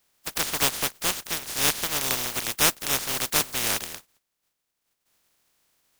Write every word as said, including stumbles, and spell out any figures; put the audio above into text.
que són els factors que incideixen en la mobilitat i la seguretat viària.